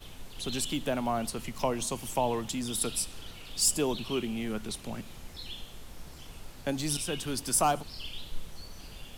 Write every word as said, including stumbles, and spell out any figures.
So just keep that in mind. So if you call yourself a follower of Jesus, that's still including you at this point. And Jesus said to his disciples,